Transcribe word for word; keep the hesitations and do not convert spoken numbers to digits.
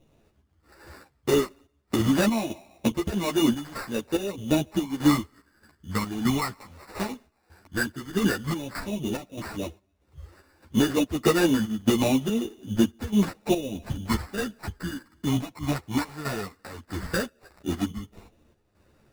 Et évidemment, on ne peut pas demander aux législateurs d'intégrer dans les lois qu'ils font, d'intégrer la dimension de l'inconscient. Mais on peut quand même lui demander de tenir compte du fait qu'une découverte majeure a été faite, et je dis